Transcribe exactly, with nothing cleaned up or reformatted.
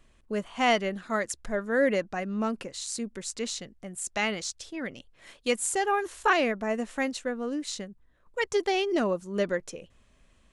with head and hearts perverted by monkish superstition and Spanish tyranny, yet set on fire by the French Revolution. What did they know of liberty?